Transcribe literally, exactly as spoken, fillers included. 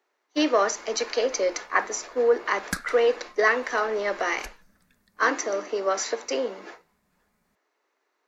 He was educated at the school at Great Blancow nearby, until he was fifteen.